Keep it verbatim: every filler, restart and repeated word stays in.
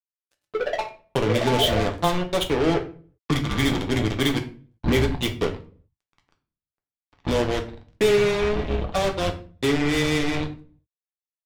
これ水のシーンがさん箇所をぐりぐりぐりぐりぐりぐり巡っていくと。登って、上がって、